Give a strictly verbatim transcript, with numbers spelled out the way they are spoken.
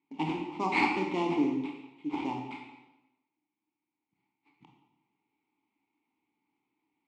"I have crossed the desert," he said.